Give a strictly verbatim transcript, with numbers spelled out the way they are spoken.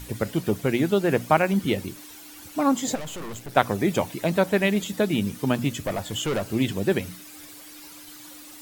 e per tutto il periodo delle Paralimpiadi. Ma non ci sarà solo lo spettacolo dei giochi a intrattenere i cittadini, come anticipa l'assessore a turismo ed eventi.